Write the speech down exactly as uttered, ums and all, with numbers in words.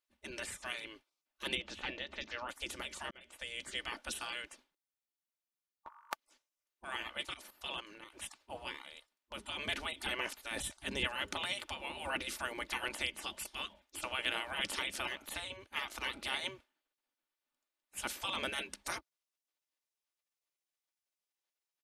in the stream. I need to send it to Dorothy to make sure it makes the YouTube episode. Right, we got Fulham next away. We've got a midweek game after this in the Europa League, but we're already through with guaranteed top spot, so we're going to rotate for that team, uh, for that game. So Fulham and then that